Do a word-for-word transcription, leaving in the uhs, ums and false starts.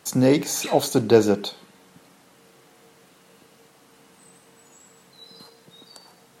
Snakes of the desert.